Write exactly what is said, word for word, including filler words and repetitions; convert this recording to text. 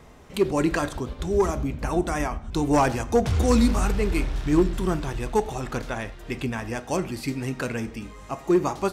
के बॉडीगार्ड्स को थोड़ा भी डाउट आया तो वो आलिया को गोली मार देंगे। मेहुल तुरंत आलिया को कॉल करता है, लेकिन आलिया कॉल रिसीव नहीं कर रही थी। अब कोई वापस